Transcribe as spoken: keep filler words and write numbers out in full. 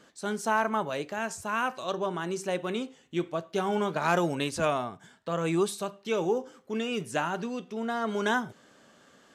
संसारमा भएका सात अर्ब मानिसलाई पनि यो पत्याउन गाह्रो हुनेछ। तर यो सत्य हो, कुनै जादु टुना मुना